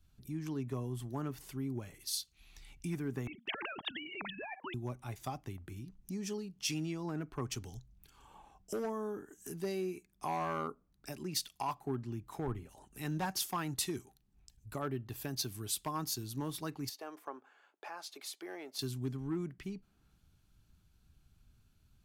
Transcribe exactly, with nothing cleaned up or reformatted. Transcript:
usually goes one of three ways. Either they be what I thought they'd be, usually genial and approachable, or they are at least awkwardly cordial, and that's fine too. Guarded defensive responses most likely stem from past experiences with rude people.